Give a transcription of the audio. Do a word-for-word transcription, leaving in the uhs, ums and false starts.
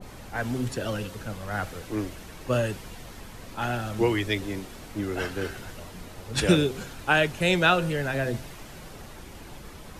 I moved to L A to become a rapper. Mm. But um, what were you thinking you were gonna do? I, yeah. I came out here and I got